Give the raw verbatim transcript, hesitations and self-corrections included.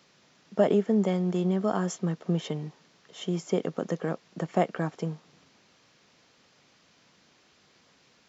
but even then they never asked my permission, she said about the gra the fat grafting.